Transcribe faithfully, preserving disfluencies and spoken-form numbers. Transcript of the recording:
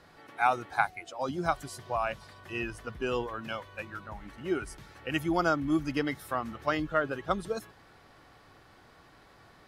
out of the package. All you have to supply is the bill or note that you're going to use. And if you want to move the gimmick from the playing card that it comes with,